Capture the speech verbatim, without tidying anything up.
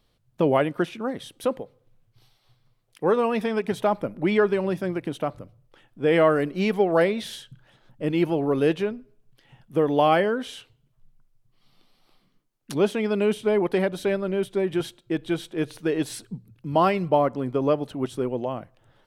The white and Christian race. Simple. We're the only thing that can stop them. We are the only thing that can stop them. They are an evil race, an evil religion. They're liars. Listening to the news today, what they had to say in the news today, just it just it's the, it's mind-boggling the level to which they will lie.